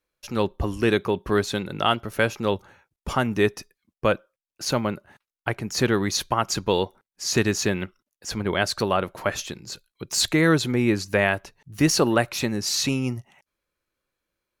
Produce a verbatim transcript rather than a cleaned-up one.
political person, a non-professional pundit, but someone I consider responsible citizen, someone who asks a lot of questions. What scares me is that this election is seen